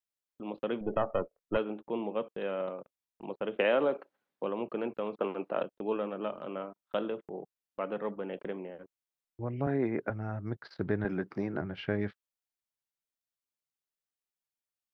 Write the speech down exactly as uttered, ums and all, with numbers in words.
المصاريف بتاعتك لازم تكون مغطية مصاريف عيالك، ولا ممكن انت مثلا انت تقول انا لا انا خلف وبعدين ربنا يكرمني يعني؟ والله أنا ميكس بين الاتنين. أنا شايف